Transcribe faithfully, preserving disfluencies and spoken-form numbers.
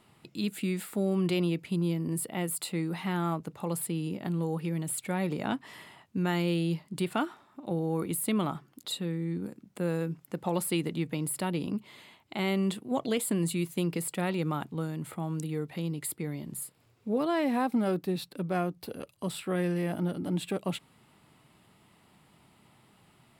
If you've formed any opinions as to how the policy and law here in Australia may differ or is similar to the the policy that you've been studying, and what lessons you think Australia might learn from the European experience. What I have noticed about Australia and, and